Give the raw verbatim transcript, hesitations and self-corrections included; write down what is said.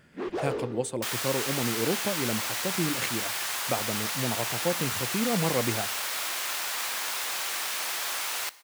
ها قد وصل قطار أمم أوروبا إلى محطته الأخيرة بعد منعطفات خطيرة مر بها.